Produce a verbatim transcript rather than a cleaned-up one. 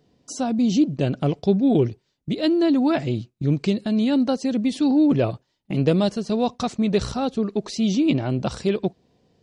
صعب جدا القبول بأن الوعي يمكن أن يندثر بسهولة عندما تتوقف مضخات الأكسجين عن ضخ الأكسجين.